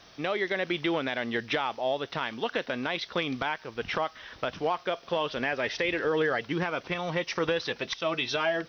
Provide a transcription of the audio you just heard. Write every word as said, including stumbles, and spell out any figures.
know you're going to be doing that on your job all the time. Look at the nice clean back of the truck. Let's walk up close, and as I stated earlier, I do have a panel hitch for this if it's so desired.